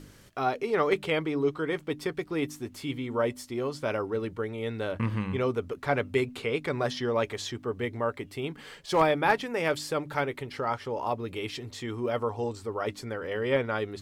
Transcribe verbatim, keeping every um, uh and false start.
Uh, you know, it can be lucrative, but typically it's the T V rights deals that are really bringing in the, mm-hmm. you know, the b- kind of big cake, unless you're like a super big market team. So I imagine they have some kind of contractual obligation to whoever holds the rights in their area, and I'm